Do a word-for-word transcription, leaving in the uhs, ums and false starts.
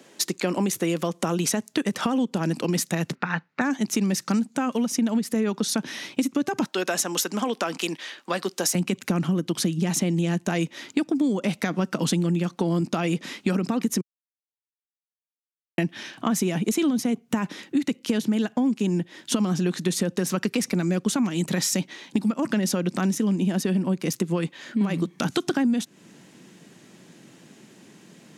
on omistajien valtaa lisätty, että halutaan, että omistajat päättää, että siinä mielessä kannattaa olla siinä omistajajoukossa. Ja sitten voi tapahtua jotain semmoista, että me halutaankin vaikuttaa sen, ketkä on hallituksen jäseniä tai joku muu ehkä vaikka osingonjakoon tai johdon palkitsemiseen asia. Ja silloin se, että yhtäkkiä jos meillä onkin suomalaisella yksityissijoittajalla vaikka keskenämme joku sama intressi, niin kun me organisoidutaan, niin silloin niihin asioihin oikeasti voi mm. vaikuttaa. Totta kai myös